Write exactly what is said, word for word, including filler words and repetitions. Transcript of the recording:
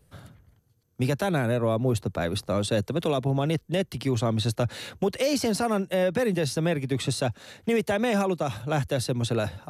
mikä tänään eroaa muista päivistä, on se, että me tullaan puhumaan net- nettikiusaamisesta, mutta ei sen sanan äh, perinteisessä merkityksessä. Nimittäin me ei haluta lähteä semmoiselle